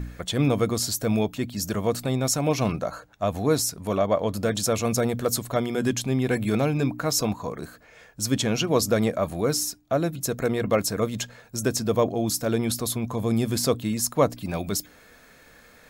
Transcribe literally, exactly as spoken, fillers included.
nowego systemu opieki zdrowotnej na samorządach. A W S wolała oddać zarządzanie placówkami medycznymi regionalnym kasom chorych. Zwyciężyło zdanie A W S, ale wicepremier Balcerowicz zdecydował o ustaleniu stosunkowo niewysokiej składki na ubezpieczenie.